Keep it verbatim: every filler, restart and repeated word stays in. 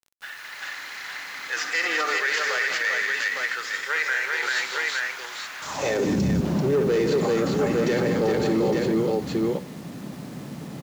As any other race bikers, frame angles, frame angles, and wheelbase are identical to